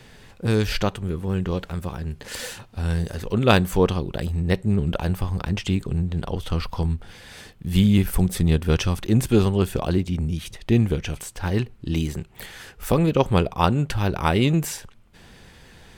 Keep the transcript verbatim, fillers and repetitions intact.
äh, statt und wir wollen dort einfach einen äh, also Online-Vortrag oder eigentlich einen netten und einfachen Einstieg und in den Austausch kommen, wie funktioniert Wirtschaft, insbesondere für alle, die nicht den Wirtschaftsteil lesen. Fangen wir doch mal an, Teil eins.